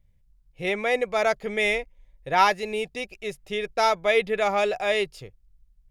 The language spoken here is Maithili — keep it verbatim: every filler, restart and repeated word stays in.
हेमनि बरखमे राजनीतिक स्थिरता बढ़ि रहल अछि।